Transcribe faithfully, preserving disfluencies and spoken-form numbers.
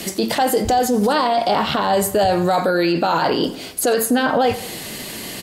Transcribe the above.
Because it does wet, it has the rubbery body. So it's not like